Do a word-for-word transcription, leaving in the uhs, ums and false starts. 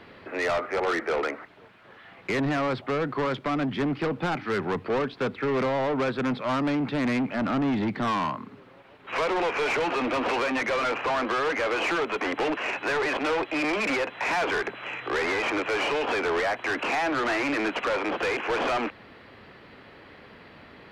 in the auxiliary building. In Harrisburg, correspondent Jim Kilpatrick reports that through it all, residents are maintaining an uneasy calm. Federal officials and Pennsylvania Governor Thornburg have assured the people there is no immediate hazard. Radiation officials say the reactor can remain in its present state for some